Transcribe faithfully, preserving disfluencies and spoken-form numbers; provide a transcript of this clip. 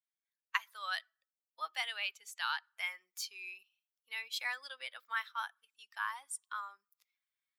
I thought, what better way to start than to, you know, share a little bit of my heart with you guys. Um,